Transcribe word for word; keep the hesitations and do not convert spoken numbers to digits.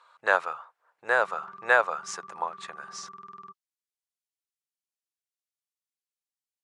Never, never, never, said the Marchioness.